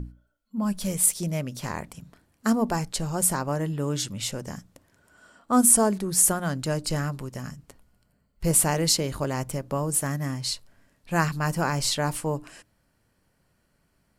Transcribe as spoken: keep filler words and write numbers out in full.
ما که اسکی نمی کردیم، اما بچه ها سوار لوژ می شدند. آن سال دوستان آنجا جمع بودند. پسر شیخ الاطباء و زنش، رحمت و اشرف و